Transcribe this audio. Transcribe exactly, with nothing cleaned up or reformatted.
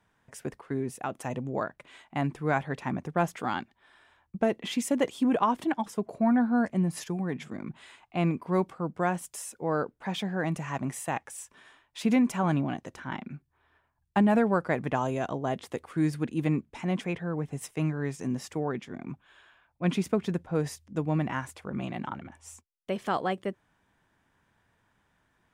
with Cruz outside of work and throughout her time at the restaurant. But she said that he would often also corner her in the storage room and grope her breasts or pressure her into having sex. She didn't tell anyone at the time. Another worker at Vidalia alleged that Cruz would even penetrate her with his fingers in the storage room. When she spoke to the Post, the woman asked to remain anonymous. They felt like that